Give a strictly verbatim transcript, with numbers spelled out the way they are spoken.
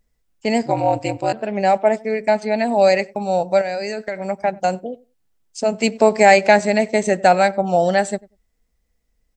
¿Tienes como tiempo determinado para escribir canciones o eres como, bueno, he oído que algunos cantantes son tipo que hay canciones que se tardan como una semana?